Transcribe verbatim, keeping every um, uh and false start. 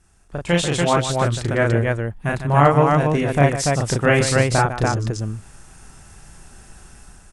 Patricius watched them together, together and marveled at the effects of the grace of baptism.